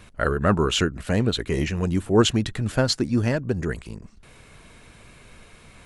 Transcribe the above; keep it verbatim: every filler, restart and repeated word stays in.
I remember a certain famous occasion when you forced me to confess that you had been drinking.